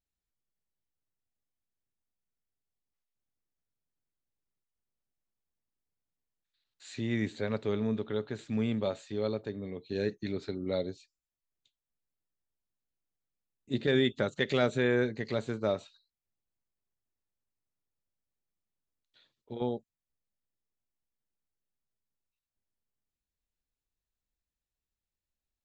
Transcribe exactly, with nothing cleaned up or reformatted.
Sí, distraen a todo el mundo. Creo que es muy invasiva la tecnología y y los celulares. ¿Y qué dictas? ¿Qué clase, qué clases das? O,